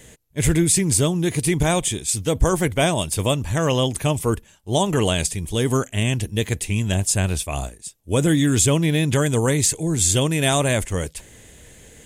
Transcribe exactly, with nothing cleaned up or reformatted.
Introducing Zone Nicotine Pouches, the perfect balance of unparalleled comfort, longer-lasting flavor, and nicotine that satisfies. Whether you're zoning in during the race or zoning out after it,